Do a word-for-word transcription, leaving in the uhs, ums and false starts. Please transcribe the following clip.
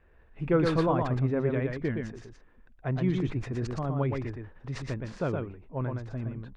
He goes for light on his everyday experiences, and usually considers time wasted that is spent solely on entertainment.